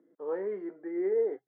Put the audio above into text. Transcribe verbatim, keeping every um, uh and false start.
เฮ้ยยินดี